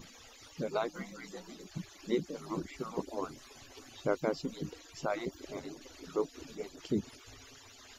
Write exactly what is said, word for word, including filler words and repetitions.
The library recently did a roadshow on Shaka Smith, Said and Look King.